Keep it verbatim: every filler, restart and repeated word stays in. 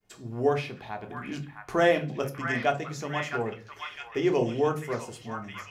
worship habit. Just pray and let's begin. God, thank you so much, Lord, that you have a word for us this morning.